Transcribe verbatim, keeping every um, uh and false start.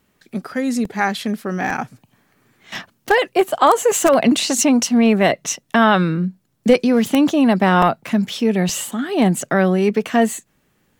and crazy passion for math. But it's also so interesting to me that um, that you were thinking about computer science early, because